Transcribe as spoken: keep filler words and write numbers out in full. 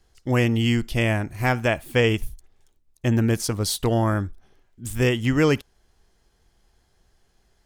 when you can have that faith in the midst of a storm that you really